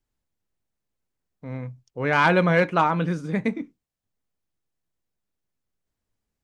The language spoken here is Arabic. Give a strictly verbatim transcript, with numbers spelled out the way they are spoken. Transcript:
مم. ويا عالم هيطلع عامل ازاي؟